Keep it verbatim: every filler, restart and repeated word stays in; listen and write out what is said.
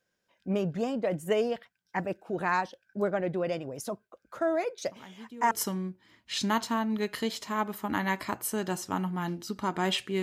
mais bien de dire avec courage, we're going to do it anyway. So courage. Ein Video uh, zum Schnattern gekriegt habe von einer Katze, das war nochmal ein super Beispiel